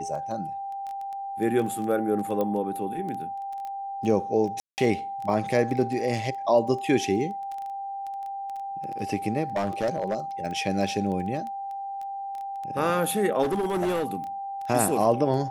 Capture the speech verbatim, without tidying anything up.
zaten de. Veriyor musun vermiyorum falan muhabbeti o değil miydi? Yok o şey banker bile diyor, e, hep aldatıyor şeyi. Ötekine banker olan yani Şener Şen'i oynayan. Ha şey aldım ama niye aldım? Ha aldım ama